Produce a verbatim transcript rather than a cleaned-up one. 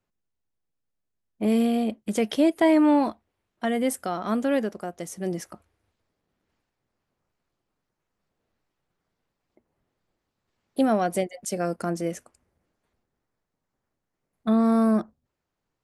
えー、えじゃあ携帯も、あれですか？ アンドロイド とかだったりするんですか？今は全然違う感じですか？ああー、